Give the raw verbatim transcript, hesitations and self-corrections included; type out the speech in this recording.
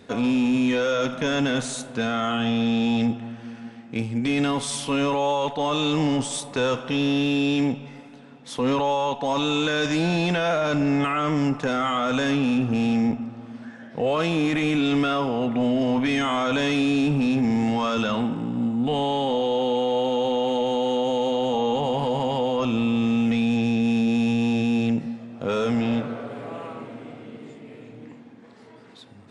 إياك نستعين اهدنا الصراط المستقيم صراط الذين أنعمت عليهم غير المغضوب عليهم ولا الضالين آمين.